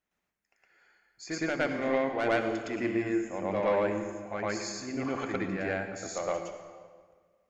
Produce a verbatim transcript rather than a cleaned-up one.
Sir Benfro weld gilydd ond oedd oes un o'ch ffrindiau ystod.